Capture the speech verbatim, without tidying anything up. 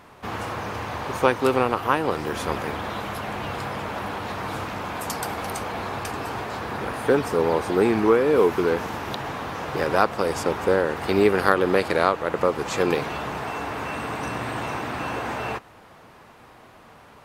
It's like living on an island or something. The fence almost leaned way over there. Yeah, that place up there. Can you even hardly make it out right above the chimney?